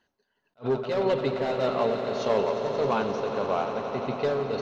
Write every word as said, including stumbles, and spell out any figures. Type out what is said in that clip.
Aboqueu la picada a la cassola poc abans d'acabar, rectifiqueu de